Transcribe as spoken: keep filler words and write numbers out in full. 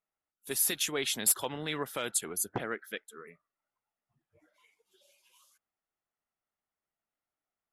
This situation is commonly referred to as a Pyrrhic victory.